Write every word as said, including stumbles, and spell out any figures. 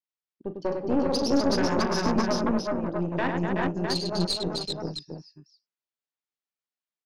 L'objectiu és assegurar la màxima disponibilitat i distribució.